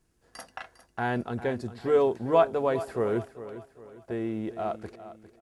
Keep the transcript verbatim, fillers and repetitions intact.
And I'm going to drill right the way through the, uh, the